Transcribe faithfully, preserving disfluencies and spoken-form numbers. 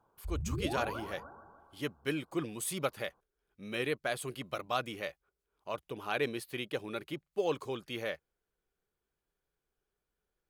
کو جھکی جا رہی ہے۔ یہ بالکل مصیبت ہے، میرے پیسوں کی بربادی ہے اور تمہارے مستری کے ہنر کی پول کھولتی ہے۔